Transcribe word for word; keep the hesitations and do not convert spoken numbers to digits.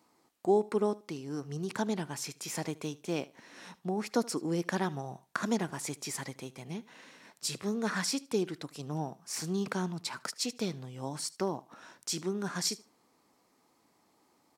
GoPro っていうミニカメラが設置されていて、もう一つ上からもカメラが設置されていてね、自分が走っている時のスニーカーの着地点の様子と自分が走っ